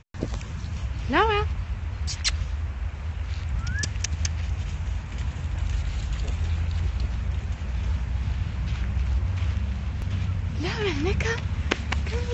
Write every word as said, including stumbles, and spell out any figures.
Noah. Noah, Nika.